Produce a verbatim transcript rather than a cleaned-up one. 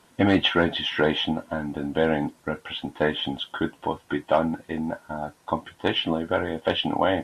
Image registration and invariant representations could both be done in a computationally very efficient way.